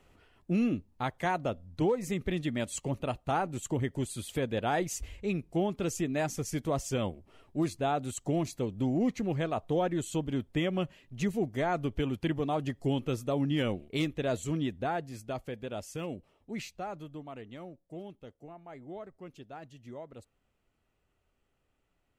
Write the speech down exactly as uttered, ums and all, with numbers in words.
Um a cada dois empreendimentos contratados com recursos federais encontra-se nessa situação. Os dados constam do último relatório sobre o tema divulgado pelo Tribunal de Contas da União. Entre as unidades da federação, o estado do Maranhão conta com a maior quantidade de obras